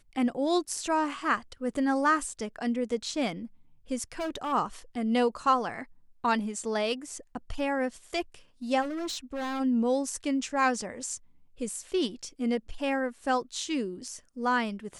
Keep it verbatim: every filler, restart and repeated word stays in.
an old straw hat with an elastic under the chin, his coat off and no collar. On his legs, a pair of thick, yellowish-brown moleskin trousers, his feet in a pair of felt shoes lined with